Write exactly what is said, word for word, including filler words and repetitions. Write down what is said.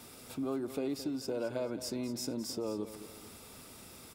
familiar faces that I haven't seen since uh, the